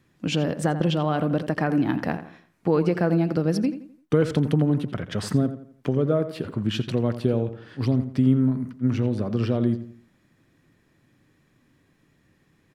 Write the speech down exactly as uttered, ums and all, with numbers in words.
že zadržala Roberta Kaliňáka. Pôjde Kaliňák do väzby? To je v tomto momente predčasné povedať. Ako vyšetrovateľ už len tým, že ho zadržali,